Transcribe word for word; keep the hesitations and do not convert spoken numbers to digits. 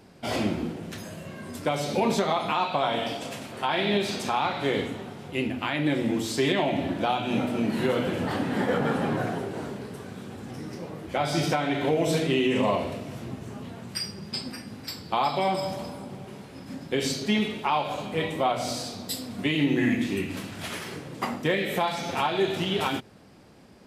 Dass unsere Arbeit eines Tages in einem Museum landen würde. Das ist eine große Ehre. Aber es stimmt auch etwas wehmütig, denn fast alle, die an